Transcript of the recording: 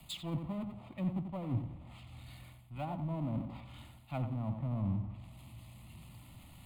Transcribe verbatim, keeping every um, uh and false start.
were put into place. That moment has now come.